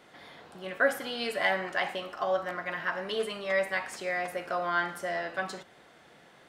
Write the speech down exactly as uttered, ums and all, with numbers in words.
universities, and I think all of them are going to have amazing years next year as they go on to a bunch of